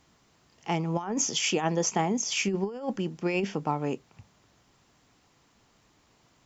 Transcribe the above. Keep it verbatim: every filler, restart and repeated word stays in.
And once she understands, she will be brave about it.